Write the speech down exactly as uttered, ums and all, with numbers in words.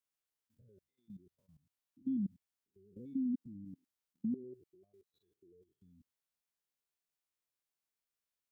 be relating to your life situation.